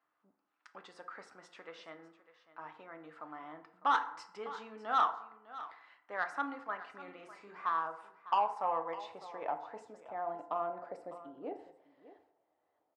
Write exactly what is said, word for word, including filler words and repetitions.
which is a Christmas tradition uh, here in Newfoundland. But did you know there are some Newfoundland communities who have also a rich history of Christmas caroling on Christmas Eve?